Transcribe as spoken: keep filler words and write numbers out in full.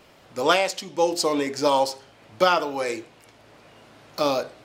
The last two bolts on the exhaust, by the way, uh,